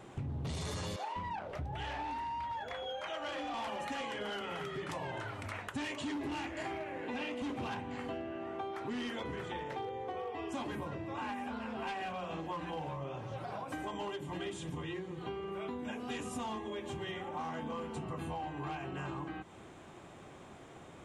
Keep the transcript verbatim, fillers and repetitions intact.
Thank you very much, people. Thank you, Black. Thank you, Black. We appreciate it. So, people, I, I have uh, one more, uh, one more information for you. This song which we are going to perform right now